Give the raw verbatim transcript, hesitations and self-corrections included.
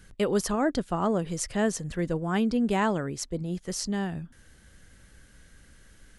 It was hard to follow his cousin through the winding galleries beneath the snow.